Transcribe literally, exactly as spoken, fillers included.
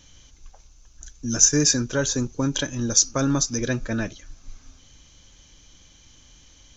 La sede central se encuentra en Las Palmas de Gran Canaria.